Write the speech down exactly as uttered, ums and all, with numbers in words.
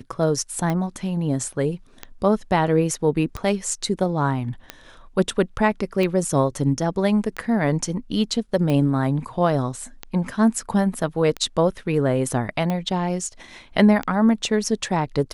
closed simultaneously, both batteries will be placed to the line, which would practically result in doubling the current in each of the mainline coils, in consequence of which both relays are energized and their armatures attracted